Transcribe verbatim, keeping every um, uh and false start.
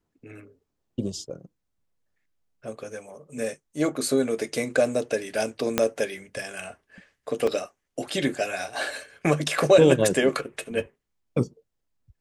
うん。いいでしたね。なんかでもね、よくそういうので喧嘩になったり、乱闘になったりみたいなことが起きるから、巻き込まれなくてよそうなんです。かったね。